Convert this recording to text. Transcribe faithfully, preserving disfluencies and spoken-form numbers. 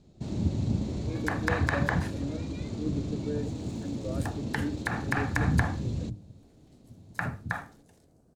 He declared that anyone who disobeyed and God would be immediately executed.